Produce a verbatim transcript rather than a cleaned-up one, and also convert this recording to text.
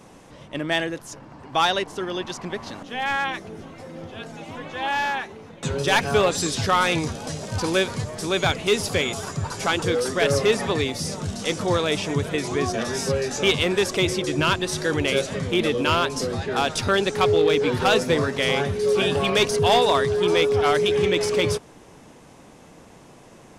in a manner that violates their religious convictions. Jack! Justice for Jack! Jack Phillips is trying to live to live out his faith, trying to express his beliefs in correlation with his business. He, in this case, he did not discriminate. He did not uh, turn the couple away because they were gay. He, he makes all art. He, make, uh, he, he makes cakes.